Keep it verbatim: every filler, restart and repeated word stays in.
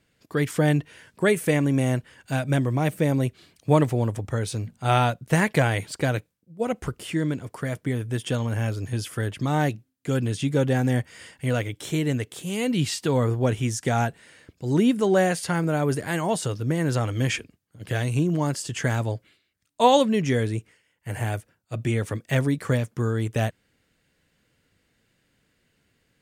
Great friend, great family man, uh, member of my family, wonderful, wonderful person. Uh, that guy's got a, what a procurement of craft beer that this gentleman has in his fridge. My goodness, you go down there and you're like a kid in the candy store with what he's got. Believe the last time that I was there, and also the man is on a mission, okay? He wants to travel all of New Jersey and have a beer from every craft brewery that